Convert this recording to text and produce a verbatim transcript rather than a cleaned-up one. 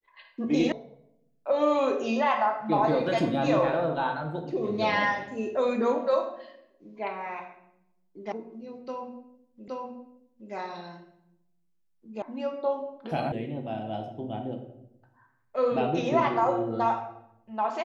ý là, Ý ừ, ý là nó kiểu nói kiểu đến dân chủ cái nhà nghĩ cái đó kiểu là gà nó ăn vụng chủ kiểu kiểu đấy. nhà thì, ừ, đúng đúng. Gà, gà niêu tôm, tôm, gà, gà niêu tôm, đúng Khả không? năng đấy là bà bà không đoán được. bà Ừ, biết ý là chuyện nó ừ, nó nó sẽ